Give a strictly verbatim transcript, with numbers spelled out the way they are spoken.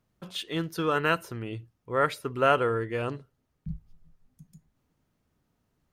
Much into anatomy. Where's the bladder again?